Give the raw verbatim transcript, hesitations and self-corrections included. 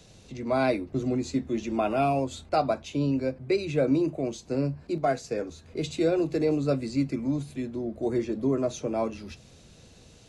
de maio, nos municípios de Manaus, Tabatinga, Benjamin Constant e Barcelos. Este ano teremos a visita ilustre do Corregedor Nacional de Justiça.